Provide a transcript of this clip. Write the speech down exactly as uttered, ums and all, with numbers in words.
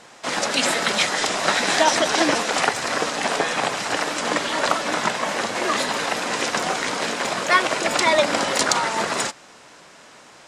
Thanks for telling me.